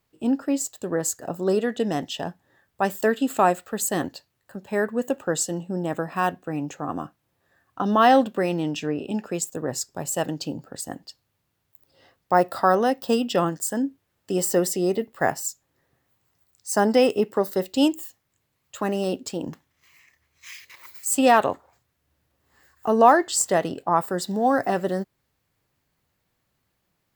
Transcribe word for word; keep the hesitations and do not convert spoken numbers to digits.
increased the risk of later dementia by thirty-five percent compared with a person who never had brain trauma. A mild brain injury increased the risk by seventeen percent. By Carla K. Johnson, The Associated Press, Sunday, April fifteenth, twenty eighteen. Seattle. A large study offers more evidence